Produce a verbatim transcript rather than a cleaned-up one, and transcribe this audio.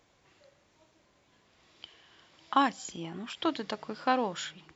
асия ну что ты такой хороший